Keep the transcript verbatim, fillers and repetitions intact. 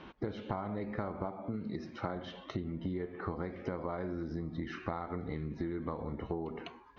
Das Sparnecker Wappen ist falsch tingiert, korrekterweise sind die Sparen in Silber und Rot.